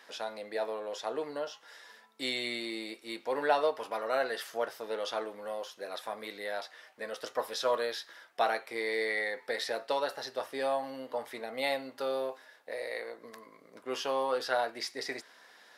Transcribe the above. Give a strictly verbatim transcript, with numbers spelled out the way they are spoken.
Nos han enviado los alumnos y, y por un lado pues valorar el esfuerzo de los alumnos, de las familias, de nuestros profesores, para que pese a toda esta situación, confinamiento, eh, incluso esa, ese